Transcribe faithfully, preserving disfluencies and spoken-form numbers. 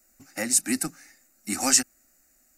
Ellis Brito e Roger